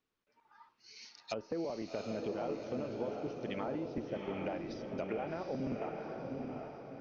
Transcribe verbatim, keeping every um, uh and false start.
El seu hàbitat natural són els boscos primaris i secundaris, de plana o montà.